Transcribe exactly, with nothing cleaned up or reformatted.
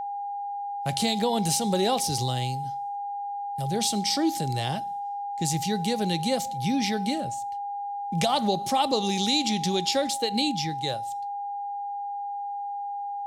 I can't go into somebody else's lane. Now, there's some truth in that, because if you're given a gift, use your gift. God will probably lead you to a church that needs your gift.